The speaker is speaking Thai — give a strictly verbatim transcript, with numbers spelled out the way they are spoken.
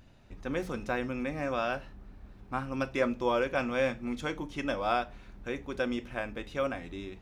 จะไม่สนใจมึงได้ไงวะมาเรามาเตรียมตัวด้วยกันเว้ยมึงช่วยกูคิดหน่อยว่าเฮ้ยกูจะมีแพลนไปเที่ยวไหนดี